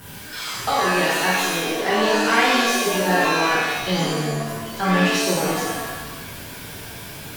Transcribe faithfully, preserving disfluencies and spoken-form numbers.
Oh, yes, absolutely. I mean, I used to do that a lot in elementary school.